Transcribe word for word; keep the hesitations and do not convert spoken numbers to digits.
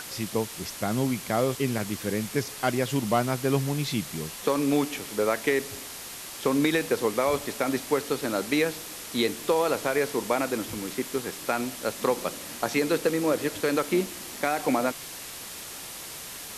están ubicados en las diferentes áreas urbanas de los municipios. Son muchos, ¿verdad? Que son miles de soldados que están dispuestos en las vías y en todas las áreas urbanas de nuestros municipios están las tropas. Haciendo este mismo ejercicio que estoy viendo aquí, cada comandante